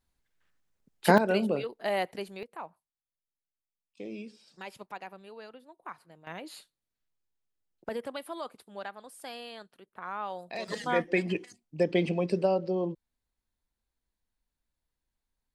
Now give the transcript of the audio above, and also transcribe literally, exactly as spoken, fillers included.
Tipo, três Caramba! mil, é, três mil e tal. Que isso? Mas, tipo, eu pagava mil euros no quarto, né? Mas. Mas ele também falou que, tipo, morava no centro e tal. É, Toda uma. depende, depende muito da, do,